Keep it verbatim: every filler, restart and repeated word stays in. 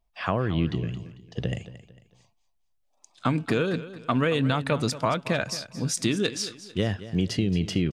How are you doing today? I'm good. I'm ready to knock out this podcast. Let's do this. Yeah, me too, me too.